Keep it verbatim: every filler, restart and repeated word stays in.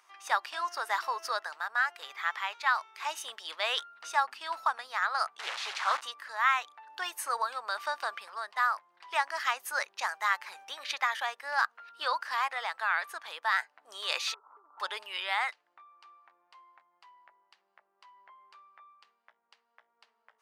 小 Q 坐在后座等妈妈给他拍照，开心比威。小 Q 换门牙了，也是超级可爱。对此，网友们纷纷评论道：“两个孩子长大肯定是大帅哥，有可爱的两个儿子陪伴，你也是我的女人。”